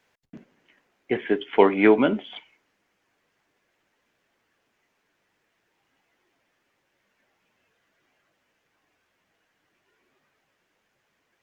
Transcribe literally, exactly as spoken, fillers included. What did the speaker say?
Is it for humans?